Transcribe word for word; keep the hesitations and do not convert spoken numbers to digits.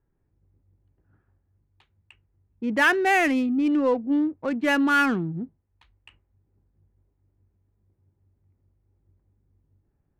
Ìdá mẹ́rin nínú ogún ó jẹ́ márùn-ún.